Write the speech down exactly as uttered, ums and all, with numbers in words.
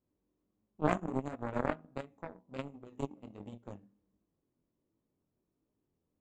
One we have uh, Bangkok Bank Building and the Beacon.